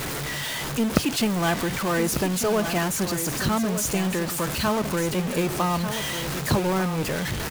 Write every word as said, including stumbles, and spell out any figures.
In teaching laboratories, benzoic acid is a common standard for calibrating a bomb calorimeter.